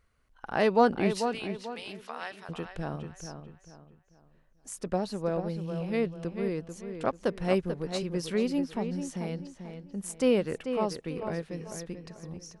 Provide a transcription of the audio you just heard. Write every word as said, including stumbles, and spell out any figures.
I want you to leave me five hundred pounds. Mister Butterwell, when he heard the words, dropped the paper which he was reading from his hand and stared at Crosby over his spectacles.